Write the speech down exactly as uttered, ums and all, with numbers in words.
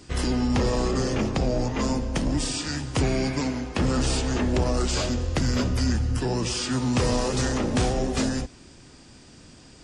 She lied.